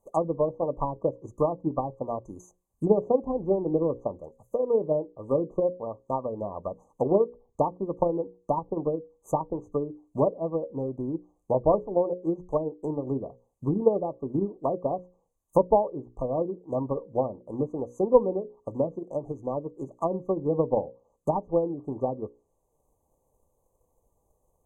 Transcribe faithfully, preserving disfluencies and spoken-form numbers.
of the Barcelona podcast is brought to you by Fanatiz. You know, sometimes you're in the middle of something, a family event, a road trip, well, not right now, but a work, doctor's appointment, bathroom break, shopping spree, whatever it may be, while Barcelona is playing in the Liga. We know that for you, like us, football is priority number one, and missing a single minute of Messi and his magic is unforgivable. That's when you can grab your